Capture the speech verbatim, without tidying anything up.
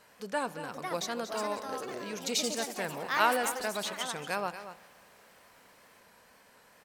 Do dawna. Ogłaszano to już dziesięć lat temu, ale sprawa się przeciągała.